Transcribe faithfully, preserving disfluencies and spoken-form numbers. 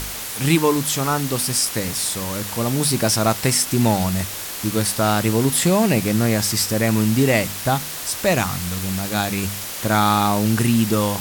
rivoluzionando se stesso. Ecco, la musica sarà testimone di questa rivoluzione che noi assisteremo in diretta, sperando che magari tra un grido